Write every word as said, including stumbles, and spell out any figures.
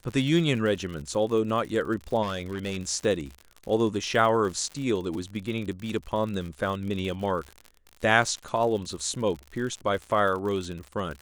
But the Union regiments, although not yet replying, remained steady, although the shower of steel that was beginning to beat upon them found many a mark. Vast columns of smoke pierced by fire rose in front,